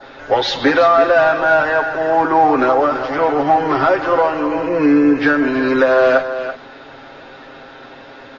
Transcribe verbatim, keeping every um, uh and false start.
واصبر على ما يقولون واهجرهم هجرا جميلا.